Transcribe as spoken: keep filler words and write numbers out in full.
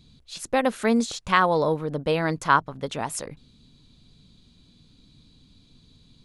She spread a fringed towel over the barren top of the dresser.